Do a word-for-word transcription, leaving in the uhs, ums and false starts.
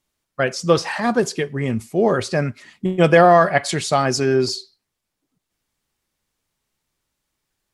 right? So those habits get reinforced. And, you know, there are exercises